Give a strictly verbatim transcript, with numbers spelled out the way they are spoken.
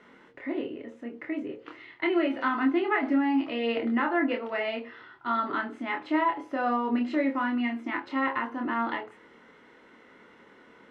pretty. It's like crazy. Anyways, um, I'm thinking about doing a, another giveaway um, on Snapchat. So make sure you're following me on Snapchat, S M L X